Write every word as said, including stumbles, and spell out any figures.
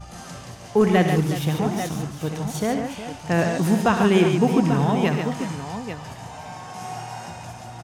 Au-delà de vos différences potentielles, euh, vous parlez beaucoup de langues.